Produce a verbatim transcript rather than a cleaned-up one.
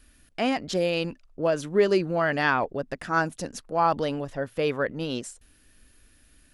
Aunt Jane was really worn out with the constant squabbling with her favorite niece.